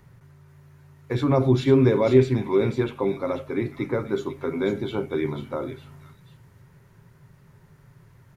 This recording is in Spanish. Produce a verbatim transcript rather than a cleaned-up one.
Es una fusión de varias influencias con características de sus tendencias experimentales.